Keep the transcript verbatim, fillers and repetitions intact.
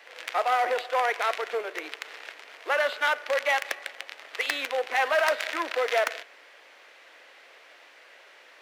of our historic opportunity. Let us not forget the evil past. Let us do forget